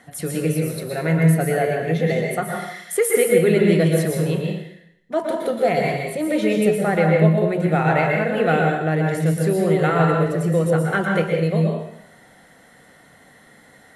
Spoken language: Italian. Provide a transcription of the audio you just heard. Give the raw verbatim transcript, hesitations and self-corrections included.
che sono sicuramente state date in precedenza, se segui quelle indicazioni va tutto bene. Se invece inizi a fare un po' come ti pare, arriva la registrazione, l'audio, qualsiasi cosa al tecnico,